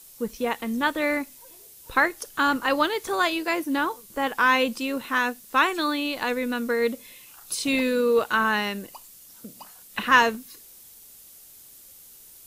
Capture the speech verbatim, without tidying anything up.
with yet another part. Um, I wanted to let you guys know that I do have, finally, I remembered to um, have